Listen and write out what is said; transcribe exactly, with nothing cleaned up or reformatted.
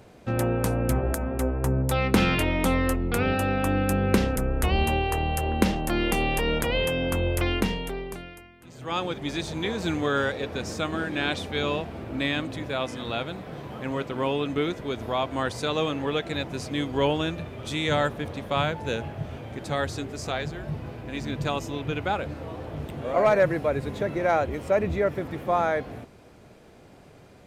Ron with Musician News, and we're at the Summer Nashville NAMM two thousand eleven, and we're at the Roland booth with Rob Marcello, and we're looking at this new Roland G R fifty-five, the guitar synthesizer, and he's going to tell us a little bit about it. All right, everybody, so check it out. Inside the G R fifty-five,